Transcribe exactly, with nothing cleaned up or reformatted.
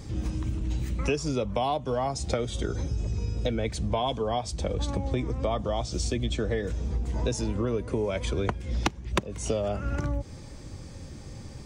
This is a Bob Ross toaster. It makes Bob Ross toast, complete with Bob Ross's signature hair. This is really cool, actually. It's uh,